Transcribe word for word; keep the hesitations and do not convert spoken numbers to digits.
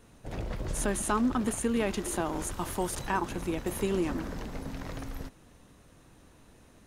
So some of the ciliated cells are forced out of the epithelium.